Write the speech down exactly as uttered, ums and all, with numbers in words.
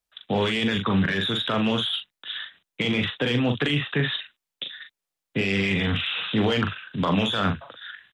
Hoy en el Congreso estamos en extremo tristes eh, y bueno, vamos a,